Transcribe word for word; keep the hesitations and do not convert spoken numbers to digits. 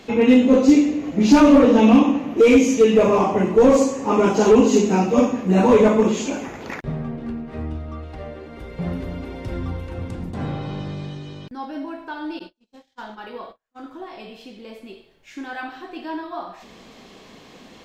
Present করছি বিশাল বড় জানো এই স্কিল ডেভেলপমেন্ট কোর্স আমরা চালুর সিদ্ধান্ত নেব, এটা পরিষ্কার। November তালনি শালমারিও শনখলা ADC ব্লেসনি সুনারাম হাতিগানাও